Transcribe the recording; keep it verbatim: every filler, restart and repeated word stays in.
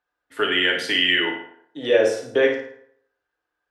for the M C U. Yes, big